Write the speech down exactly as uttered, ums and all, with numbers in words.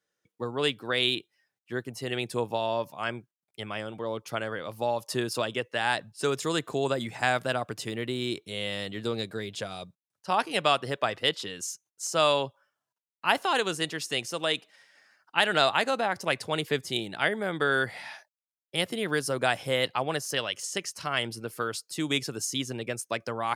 were really great. You're continuing to evolve. I'm in my own world trying to evolve too. So I get that. So it's really cool that you have that opportunity and you're doing a great job. Talking about the hit by pitches. So I thought it was interesting. So like, I don't know. I go back to like twenty fifteen. I remember Anthony Rizzo got hit, I want to say like six times in the first two weeks of the season against like the Rockies.